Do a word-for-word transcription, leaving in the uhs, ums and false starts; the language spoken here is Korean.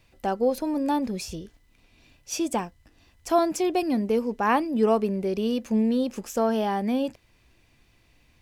다고 소문난 도시. 시작. 천칠백 년대 후반 유럽인들이 북미 북서 해안의